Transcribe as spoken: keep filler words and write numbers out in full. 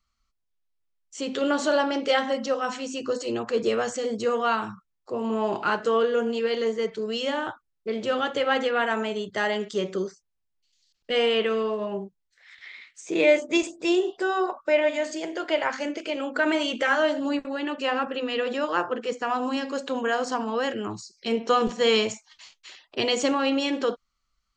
Si tú no solamente haces yoga físico, sino que llevas el yoga como a todos los niveles de tu vida, el yoga te va a llevar a meditar en quietud. Pero sí es distinto, pero yo siento que la gente que nunca ha meditado es muy bueno que haga primero yoga porque estamos muy acostumbrados a movernos. Entonces, en ese movimiento